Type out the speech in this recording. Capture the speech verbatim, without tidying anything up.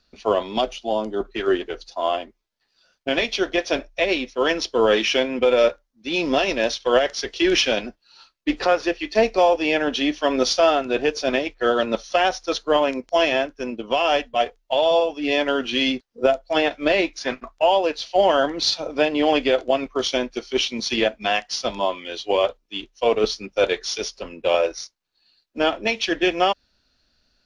for a much longer period of time. Now, nature gets an A for inspiration, but a D minus for execution, because if you take all the energy from the sun that hits an acre and the fastest growing plant and divide by all the energy that plant makes in all its forms, then you only get one percent efficiency at maximum is what the photosynthetic system does. Now, nature did not